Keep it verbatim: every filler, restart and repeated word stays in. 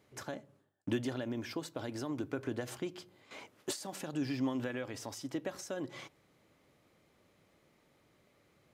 de dire la même chose, par exemple, de peuples d'Afrique, sans faire de jugement de valeur et sans citer personne.